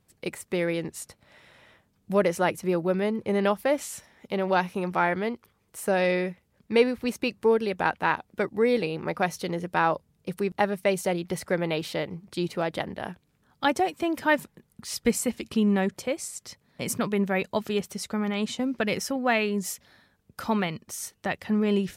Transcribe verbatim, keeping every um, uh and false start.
experienced what it's like to be a woman in an office, in a working environment. So maybe if we speak broadly about that, but really my question is about if we've ever faced any discrimination due to our gender. I don't think I've specifically noticed. It's not been very obvious discrimination, but it's always comments that can really